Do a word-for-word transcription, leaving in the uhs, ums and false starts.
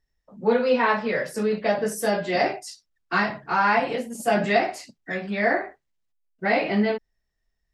what do we have here? So we've got the subject. I, I is the subject right here, right? And then